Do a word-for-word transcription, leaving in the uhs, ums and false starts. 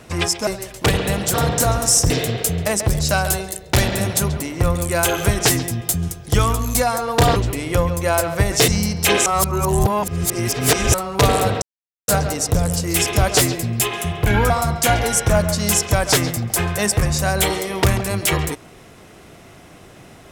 When them try us, especially when them took the young girl veggie. Young girl want the young girl veggie to some blow up. It's peace and water is catchy, catchy. Water is catchy, catchy. Especially when them took the